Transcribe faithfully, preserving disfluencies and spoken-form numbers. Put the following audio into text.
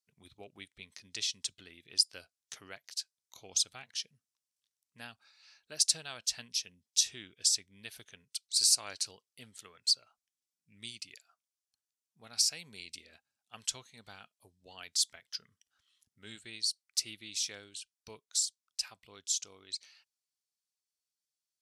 with what we've been conditioned to believe is the correct course of action. Now, let's turn our attention to a significant societal influencer, media. When I say media, I'm talking about a wide spectrum. Movies, T V shows, books, tabloid stories.